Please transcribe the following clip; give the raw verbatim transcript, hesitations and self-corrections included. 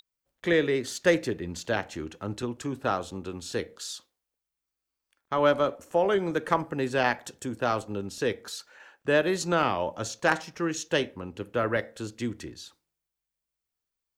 clearly stated in statute until two thousand six. However, following the Companies Act two thousand six, there is now a statutory statement of directors' duties.